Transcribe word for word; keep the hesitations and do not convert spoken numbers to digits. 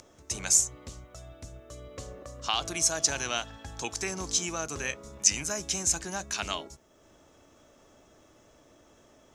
ています。ハートリサーチャーでは特定のキーワードで人材検索が可能。